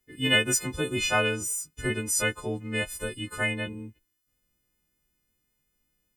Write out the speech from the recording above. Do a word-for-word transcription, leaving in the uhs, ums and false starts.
you know, this completely shatters Putin's so-called myth that Ukraine and